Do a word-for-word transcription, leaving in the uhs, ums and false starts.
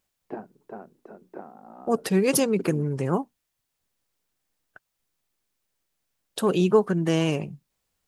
어, 딴딴딴딴. 되게 재밌겠는데요? 저 이거 근데